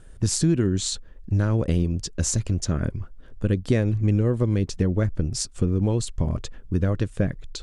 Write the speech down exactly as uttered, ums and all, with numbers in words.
The suitors now aimed a second time, but again Minerva made their weapons, for the most part, without effect.